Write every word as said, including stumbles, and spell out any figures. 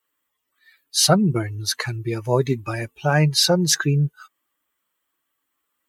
Sunburns can be avoided by applying sunscreen